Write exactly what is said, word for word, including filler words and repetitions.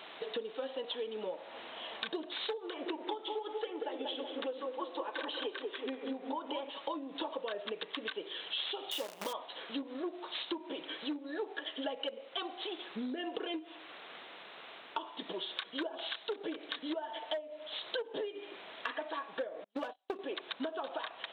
the twenty-first century anymore. But so many, you go through things that you should, you're supposed to appreciate. You, you go there, all you talk about is negativity. Shut your mouth. You look stupid. You look like an empty membrane octopus. You are stupid. You are a stupid Akata girl. You are stupid. Matter of fact,